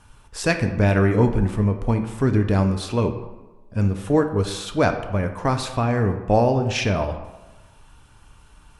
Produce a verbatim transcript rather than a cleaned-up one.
Second battery opened from a point further down the slope, and the fort was swept by a crossfire of ball and shell.